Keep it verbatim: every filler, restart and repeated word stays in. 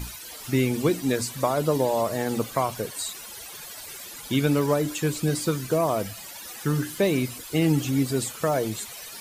being witnessed by the law and the prophets, even the righteousness of God through faith in Jesus Christ